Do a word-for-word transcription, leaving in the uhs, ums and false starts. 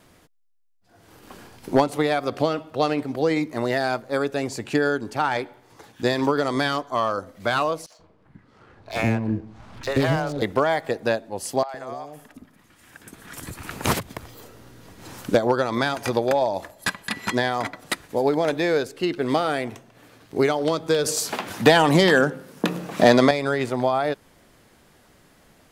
Once we have the plumbing complete and we have everything secured and tight, then we're going to mount our ballast, and it has a bracket that will slide off that we're going to mount to the wall. Now, what we want to do is keep in mind we don't want this down here, and the main reason why